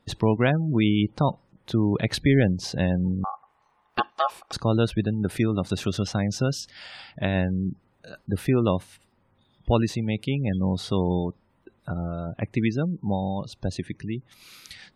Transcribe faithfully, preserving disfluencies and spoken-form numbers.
this program, we talk to experienced and scholars within the field of the social sciences and the field of policy making and also uh, activism more specifically,